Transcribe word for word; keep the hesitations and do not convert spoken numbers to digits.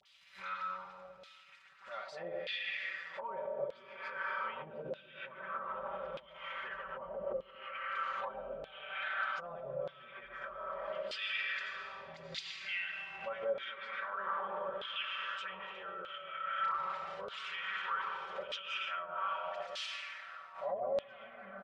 Hey. Oh yeah. I mean, you it's not like we're not going to get something. Like that person already wanted to change your work for it. That's how.